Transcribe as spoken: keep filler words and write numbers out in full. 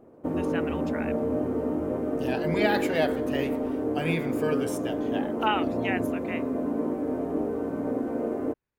the Seminole tribe. Yeah, and we actually have to take an even further step back. Oh, yes, okay.